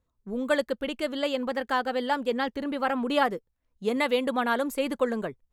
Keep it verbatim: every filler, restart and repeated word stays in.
உங்களுக்குப் பிடிக்கவில்லை என்பதற்காகவெல்லாம் என்னால் திரும்பி வர முடியாது. என்ன வேண்டுமானாலும் செய்து கொள்ளுங்கள்.